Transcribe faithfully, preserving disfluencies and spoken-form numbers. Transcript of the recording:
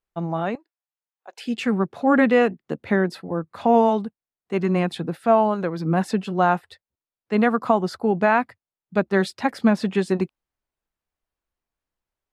online. A teacher reported it. The parents were called. They didn't answer the phone. There was a message left. They never called the school back, but there's text messages indicating